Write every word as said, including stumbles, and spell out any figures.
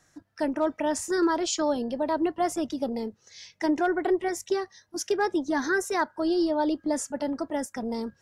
Control press हमारे show होंगे, but आपने प्रेस एक ही करना है। कंट्रोल बटन प्रेस किया, उसके बाद यहाँ से आपको ये ये वाली प्लस बटन को प्रेस करना है।